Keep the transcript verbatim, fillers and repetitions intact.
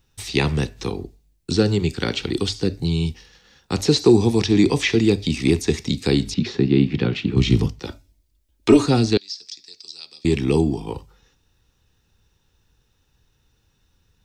Fiametou. Za nimi kráčeli ostatní a cestou hovořili o všelijakých věcech týkajících se jejich dalšího života. Procházeli se při této zábavě dlouho.